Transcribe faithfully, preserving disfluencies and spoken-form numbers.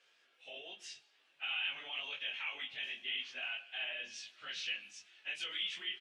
holds, uh, and we want to look at how we can engage that as Christians. And so each week